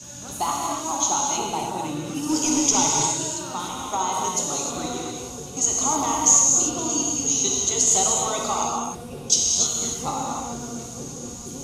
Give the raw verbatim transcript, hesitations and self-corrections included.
Back to car shopping by putting you in the driver's seat to find a ride that's right for you. Because at CarMax, we believe you shouldn't just settle for a car. Just love your car.